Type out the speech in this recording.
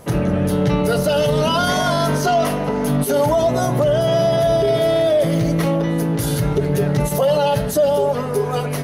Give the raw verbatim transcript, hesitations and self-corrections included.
'Cause I answer to all the rain. It's when I turn around.